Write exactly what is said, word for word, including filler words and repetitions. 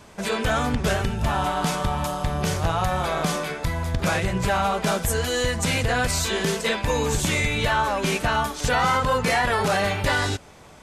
就能奔跑，快点找到自己的世界，不需要依靠， Trouble get away。